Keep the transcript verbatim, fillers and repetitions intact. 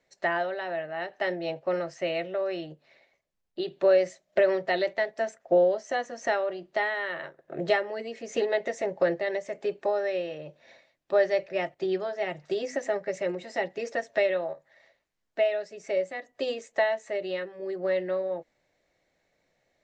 gustado, la verdad, también conocerlo y, y pues preguntarle tantas cosas. O sea, ahorita ya muy difícilmente se encuentran ese tipo de, pues, de creativos, de artistas, aunque sí hay muchos artistas, pero, pero si se es artista, sería muy bueno